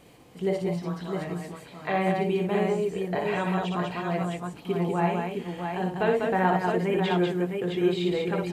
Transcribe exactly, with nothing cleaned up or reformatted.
listening to my clients, and you'd be amazed at how much my clients give away, uh, both about the nature of the, of the issue they come to